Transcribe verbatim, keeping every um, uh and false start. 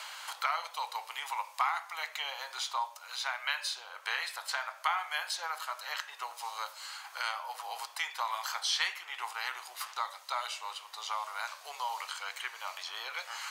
getuigt dat op in ieder geval een paar plekken in de stad zijn mensen bezig. Dat zijn een paar mensen en het gaat echt niet over, uh, over, over tientallen. Het gaat zeker niet over de hele groep van dak- en thuislozen, want dan zouden we hen onnodig uh, criminaliseren.